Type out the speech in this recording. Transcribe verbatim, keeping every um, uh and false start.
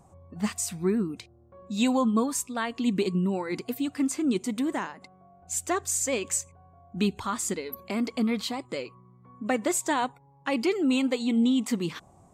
That's rude. You will most likely be ignored if you continue to do that. Step six. Be positive and energetic. By this step, I didn't mean that you need to be